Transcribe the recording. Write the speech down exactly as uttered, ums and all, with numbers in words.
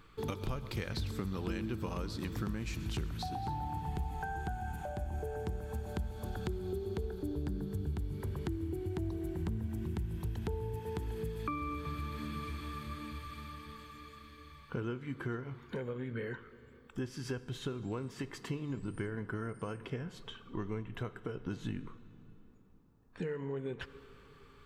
A podcast from the Land of Oz Information Services. I love you, Kura. I love you, Bear. This is episode one sixteen of the Bear and Kura podcast. We're going to talk about the zoo. There are more than